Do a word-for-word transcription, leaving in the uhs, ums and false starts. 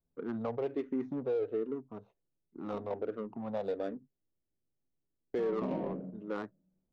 El nombre es difícil de decirlo, pues los nombres son como en alemán, pero Ok. la